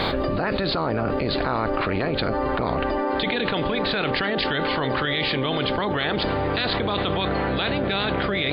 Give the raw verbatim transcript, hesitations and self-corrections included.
That designer is our Creator God. To get a complete set of transcripts from Creation Moments programs, ask about the book Letting God Create